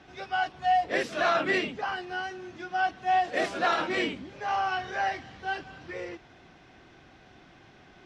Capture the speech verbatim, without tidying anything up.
Cumhuriyet İslami, Canan Cumhuriyet İslami, Narek Takbir.